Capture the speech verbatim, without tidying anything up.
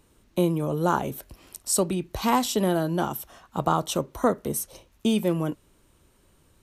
in your life. So be passionate enough about your purpose, even when